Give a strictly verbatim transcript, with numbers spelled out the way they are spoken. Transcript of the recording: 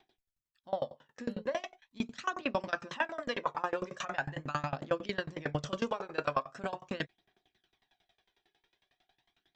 어, 근데 이 탑이 뭔가 그 할머니들이 막, 아, 여기 가면 안 된다. 여기는 되게 뭐 저주받은 데다 막 그렇게